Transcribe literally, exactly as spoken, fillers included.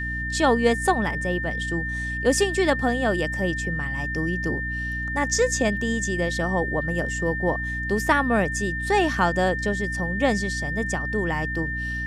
旧约纵览这一本书，有兴趣的朋友也可以去买来读一读。那之前第一集的时候我们有说过，读撒母耳记最好的就是从认识神的角度来读，